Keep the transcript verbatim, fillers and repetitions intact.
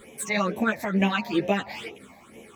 steal a quote from Nike, but